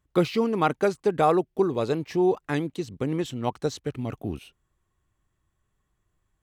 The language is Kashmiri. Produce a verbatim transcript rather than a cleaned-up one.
کٔششِ ہُنٛد مرکَز تہٕ ڈالُک کُل وزن چھُ امہِ کِس بٔنمِس نۄقطس پٮ۪ٹھ مرکوز۔